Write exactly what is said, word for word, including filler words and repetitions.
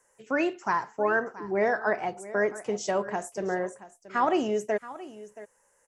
free platform where our experts can show customers how to use their how to use their